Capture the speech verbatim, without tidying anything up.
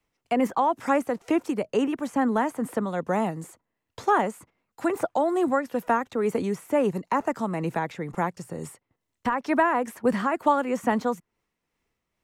And is all priced at fifty to eighty percent less than similar brands. Plus, Quince only works with factories that use safe and ethical manufacturing practices. Pack your bags with high-quality essentials